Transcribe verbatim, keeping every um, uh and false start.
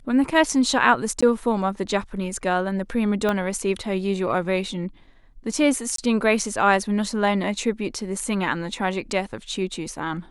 When the curtain shut out the still form of the Japanese girl and the prima donna received her usual ovation, the tears that stood in Grace's eyes were not alone a tribute to the singer and the tragic death of Choo Choo-san.